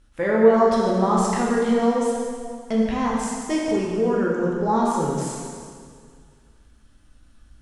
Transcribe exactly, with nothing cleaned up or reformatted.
Farewell to the moss-covered hills and paths thickly bordered with blossoms.